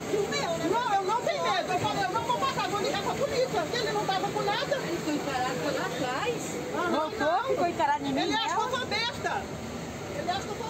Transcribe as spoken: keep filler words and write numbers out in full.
Não, não tem medo. Eu falei, eu não vou passar, vou ligar pra polícia. Ele não tava com nada. Ele foi encarado por lá atrás. Voltou, ficou encarado em mim. Ele acha que eu sou besta. Ele acha que eu sou